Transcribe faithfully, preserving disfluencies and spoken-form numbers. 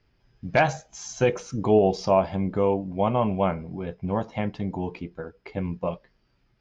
Best's sixth goal saw him go one-on-one with Northampton goalkeeper Kim Book.